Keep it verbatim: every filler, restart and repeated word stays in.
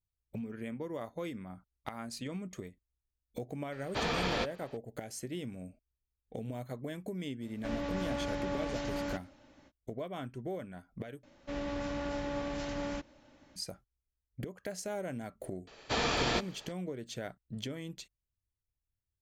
omu rurembo rwa Hoima ahansi y'omutwe okumariraho kirengera y'akakooko ka siriimu omwaka gw'enkumi ibiri na makumi ashatu gwaza kuhika obwo abantu boona bari Doctor Sarah Nakku omu kitongole kya Joint